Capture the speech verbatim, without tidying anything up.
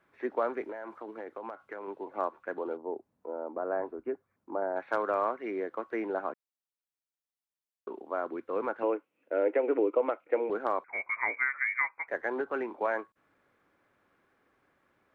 Sứ quán Việt Nam không hề có mặt trong cuộc họp tại Bộ Nội vụ uh, Ba Lan tổ chức, mà sau đó thì có tin là họ vào buổi tối mà thôi. Uh, trong cái buổi có mặt trong buổi họp cả các nước có liên quan.